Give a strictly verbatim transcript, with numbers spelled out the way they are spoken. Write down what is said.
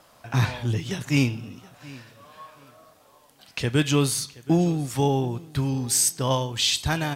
اهل یقین که به جز او و دوست داشتنش